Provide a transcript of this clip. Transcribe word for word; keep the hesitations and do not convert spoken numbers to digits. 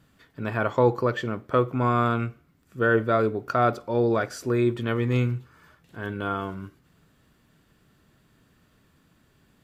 And they had a whole collection of Pokemon, very valuable cards, all like sleeved and everything. And um,